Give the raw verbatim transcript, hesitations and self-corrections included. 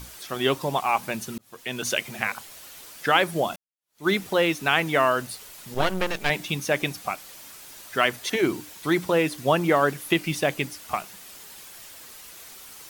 from the Oklahoma offense in, in the second half. Drive one, three plays, nine yards, one minute, nineteen seconds, punt. Drive two, three plays, one yard, fifty seconds, punt.